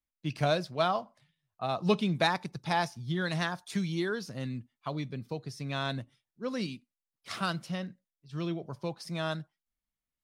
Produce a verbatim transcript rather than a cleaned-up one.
because, well, uh, looking back at the past year and a half, two years, and how we've been focusing on really content is really what we're focusing on.